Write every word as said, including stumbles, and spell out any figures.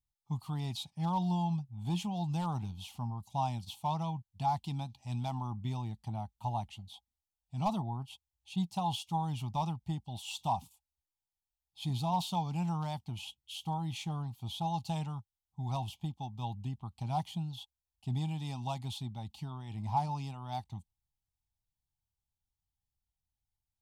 who creates heirloom visual narratives from her clients' photo, document, and memorabilia collections. In other words, she tells stories with other people's stuff. She's also an interactive story-sharing facilitator who helps people build deeper connections, community, and legacy by curating highly interactive